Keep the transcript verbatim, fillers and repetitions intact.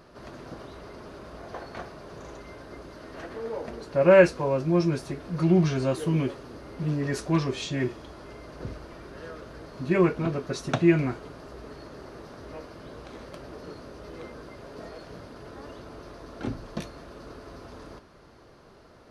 Стараюсь по возможности глубже засунуть винилискожу в щель. Делать надо постепенно.